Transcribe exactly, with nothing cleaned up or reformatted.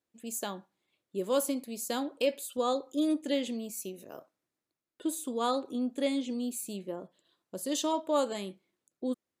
intuição. E a vossa intuição é pessoal intransmissível. Pessoal intransmissível. Vocês só podem